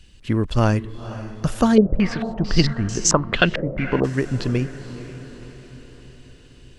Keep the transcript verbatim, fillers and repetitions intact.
He replied, "A fine piece of stupidity that some country people have written to me."